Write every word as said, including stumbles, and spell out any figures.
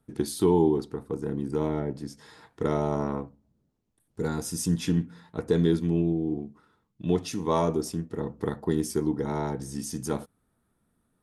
pessoas, para fazer amizades, para para se sentir até mesmo motivado assim para para conhecer lugares e se desafiar